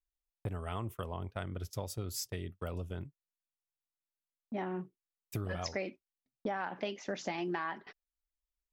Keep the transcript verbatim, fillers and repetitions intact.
been around for a long time, but it's also stayed relevant. Yeah. Throughout. That's great. Yeah. Thanks for saying that.